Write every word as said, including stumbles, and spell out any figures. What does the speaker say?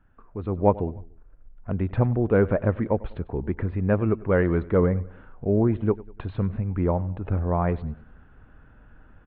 was a waddle, and he tumbled over every obstacle because he never looked where he was going, always looked to something beyond the horizon.